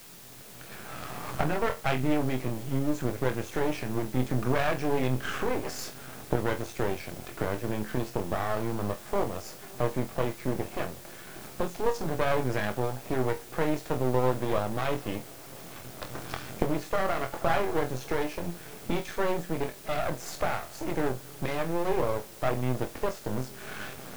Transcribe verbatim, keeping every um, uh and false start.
Another idea we can use with registration would be to gradually increase the registration, to gradually increase the volume and the fullness as we play through the hymn. Let's listen to that example here with Praise to the Lord the Almighty. If we start on a quiet registration, each phrase we can add stops, either manually or by means of pistons.